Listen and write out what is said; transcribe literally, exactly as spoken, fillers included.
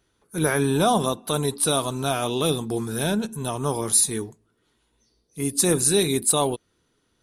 Lɛella d aṭṭan i ttaɣen aɛelliḍ n umdan neɣ n uɣersiw, yettabzag yettaweḍ.